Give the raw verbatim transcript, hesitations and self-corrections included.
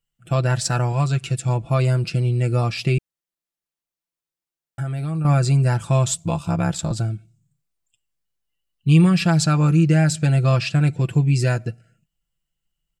تا در سرآغاز کتاب‌هایم چنین نگاشته همگان را از این درخواست با خبر سازم. نیما شهسواری دست به نگاشتن کتبی زد